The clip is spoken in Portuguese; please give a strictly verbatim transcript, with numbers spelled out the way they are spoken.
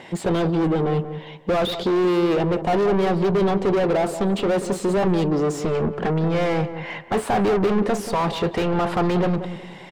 Isso na vida, né? Eu acho que a metade da minha vida não teria graça se eu não tivesse esses amigos, assim, pra mim é... Mas sabe, eu dei muita sorte, eu tenho uma família muito